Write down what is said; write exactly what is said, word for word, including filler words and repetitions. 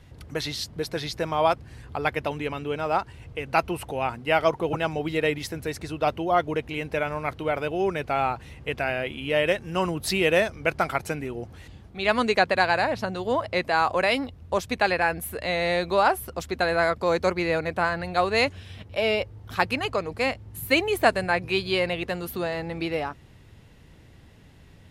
beste sistema bat aldaketa handi eman duena da, e, datuzkoa. Ja gaurko egunean mobilera iristen zaizkizu datuak, gure klientera non hartu behar dugun, eta, eta ia ere, non utzi ere, bertan jartzen digu. Miramondik atera gara, esan dugu, eta orain ospitalerantz e, goaz, ospitalerako etorbide honetan gaude. E, jakin nahiko nuke, zein izaten da gehien egiten duzuen bidea?